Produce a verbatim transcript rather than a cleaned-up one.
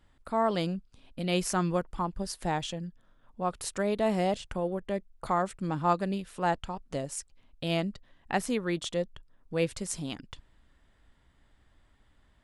Carling, in a somewhat pompous fashion, walked straight ahead toward the carved mahogany flat-top desk, and, as he reached it, waved his hand.